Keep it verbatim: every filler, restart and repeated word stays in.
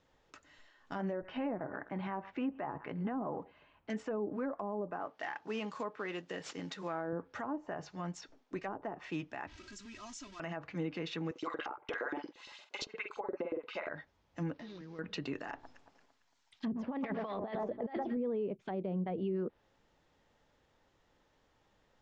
on their care and have feedback and know. And so we're all about that. We incorporated this into our process once we got that feedback, because we also want to have communication with your doctor, and it should be coordinated care. And, and we work to do that. That's wonderful. That's, that's really exciting that you